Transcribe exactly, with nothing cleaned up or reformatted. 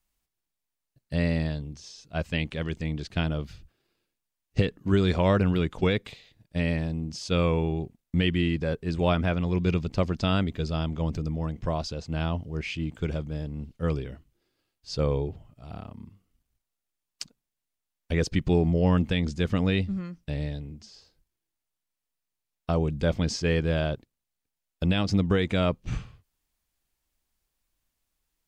And I think everything just kind of hit really hard and really quick. And so maybe that is why I'm having a little bit of a tougher time, because I'm going through the mourning process now, where she could have been earlier. So um, I guess people mourn things differently. Mm-hmm. And I would definitely say that announcing the breakup